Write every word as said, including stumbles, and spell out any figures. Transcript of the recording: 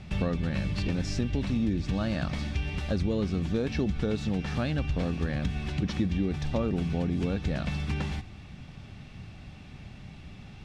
programs in a simple-to-use layout, as well as a virtual personal trainer program which gives you a total body workout.